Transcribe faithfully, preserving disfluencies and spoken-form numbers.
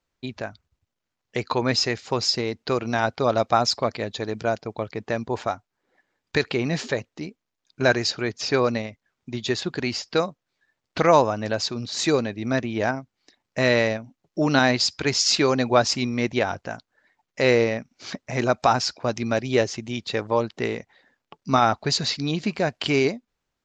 Vita. È come se fosse tornato alla Pasqua che ha celebrato qualche tempo fa, perché in effetti la risurrezione di Gesù Cristo trova nell'assunzione di Maria eh, una espressione quasi immediata. È, è la Pasqua di Maria, si dice a volte, ma questo significa che